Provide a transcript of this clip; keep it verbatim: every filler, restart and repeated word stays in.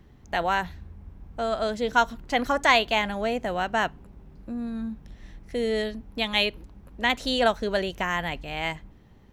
แต่ว่าเออเออฉันเขาฉันเข้าใจแกนะเว้ยแต่ว่าแบบอืมคือยังไงหน้าที่เราคือบริการอะแก